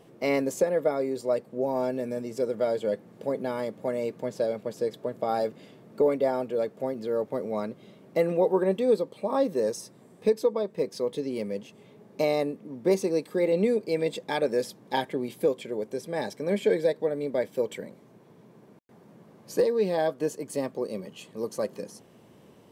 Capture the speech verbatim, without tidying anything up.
And the center value is like one, and then these other values are like zero point nine, zero point eight, zero point seven, zero point six, zero point five, going down to like zero point zero, zero point one. And what we're going to do is apply this pixel by pixel to the image and basically create a new image out of this after we filtered it with this mask. And let me show you exactly what I mean by filtering. Say we have this example image. It looks like this.